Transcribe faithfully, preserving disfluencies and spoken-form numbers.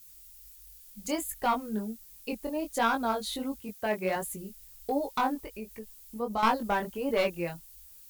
ਜਿਸ ਕੰਮ ਨੂੰ ਇਤਨੇ ਚਾਅ ਨਾਲ ਸ਼ੁਰੂ ਕੀਤਾ ਗਿਆ ਸੀ, ਉਹ ਅੰਤ ਇਕ ਵਬਾਲ ਬਣ ਕੇ ਰਹਿ ਗਿਆ.